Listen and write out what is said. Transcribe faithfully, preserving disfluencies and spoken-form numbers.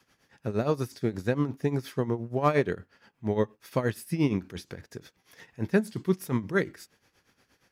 allows us to examine things from a wider, more far-seeing perspective, and tends to put some brakes